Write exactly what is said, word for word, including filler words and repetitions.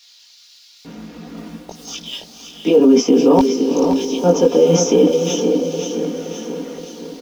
Первый сезон, пятнадцатая серия.